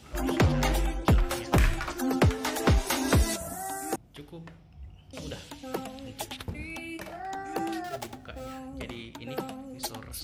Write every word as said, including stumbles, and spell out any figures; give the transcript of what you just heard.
Cukup mudah untuk dibuka ya. Jadi ini visor